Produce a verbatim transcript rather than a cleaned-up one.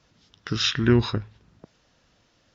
ты шлюха